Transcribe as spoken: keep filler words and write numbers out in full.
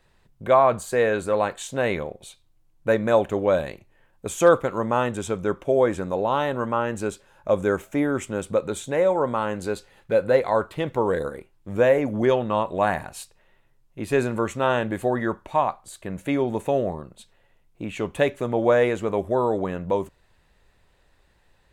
God says they're like snails. They melt away. The serpent reminds us of their poison. The lion reminds us of their fierceness. But the snail reminds us that they are temporary. They will not last. He says in verse nine, before your pots can feel the thorns, He shall take them away as with a whirlwind, both